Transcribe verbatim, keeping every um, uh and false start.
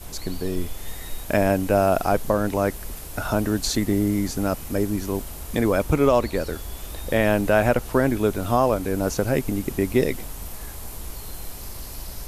can be. And uh, I burned like a hundred C Ds, and I made these little, anyway, I put it all together. And I had a friend who lived in Holland, and I said, hey, can you get me a gig?